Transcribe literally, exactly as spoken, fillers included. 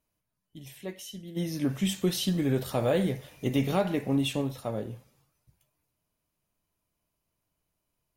Il flexibilise le plus possible le travail et dégrade les conditions de travail.